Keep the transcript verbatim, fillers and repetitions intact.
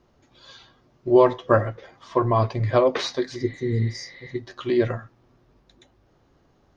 Word prep formatting helps text documents read clearer.